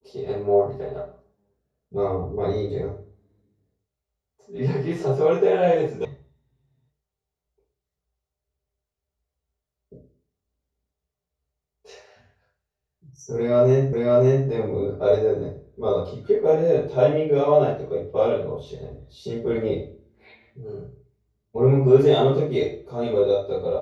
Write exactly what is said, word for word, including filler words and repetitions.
and more みたいな。まあ、まあいいじゃん。野球誘われてないやつだ。それはね、それはね、でも、あれだよね。まあ結局あれだよね、タイミング合わないとかいっぱいあるのかもしれない。シンプルに。うん。俺も偶然あの時カーニバルだったから、